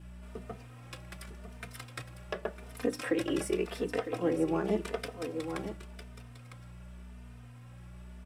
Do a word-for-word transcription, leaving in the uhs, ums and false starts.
It's pretty easy to keep it where you want it, where you want it.